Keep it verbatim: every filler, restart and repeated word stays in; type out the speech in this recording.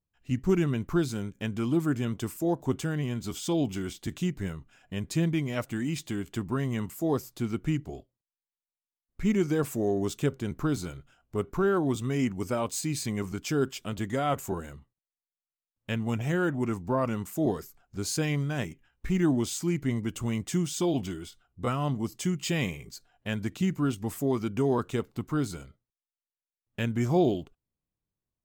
He put him in prison and delivered him to four quaternions of soldiers to keep him, intending after Easter to bring him forth to the people. Peter therefore was kept in prison, but prayer was made without ceasing of the church unto God for him. And when Herod would have brought him forth, the same night, Peter was sleeping between two soldiers, bound with two chains, and the keepers before the door kept the prison. And behold,